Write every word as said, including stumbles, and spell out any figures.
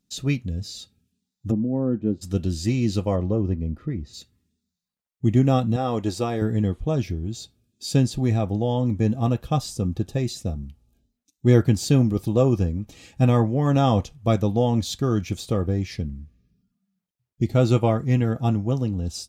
sweetness, the more does the disease of our loathing increase. We do not now desire inner pleasures, since we have long been unaccustomed to taste them. We are consumed with loathing, and are worn out by the long scourge of starvation. Because of our inner unwillingness